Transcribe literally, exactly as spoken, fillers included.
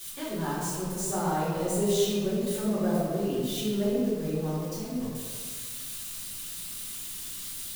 At last, with a sigh, as if she waked from a reverie, she laid the ring on the table.